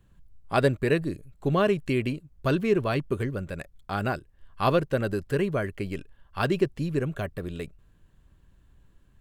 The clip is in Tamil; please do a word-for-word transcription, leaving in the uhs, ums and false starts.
அதன் பிறகு குமாரைத் தேடி பல்வேறு வாய்ப்புகள் வந்தன, ஆனால் அவர் தனது திரை வாழ்க்கையில் அதிகத் தீவிரம் காட்டவில்லை.